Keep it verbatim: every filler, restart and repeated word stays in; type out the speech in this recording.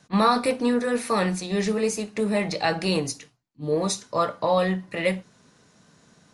Market-neutral funds usually seek to hedge against most or all predictable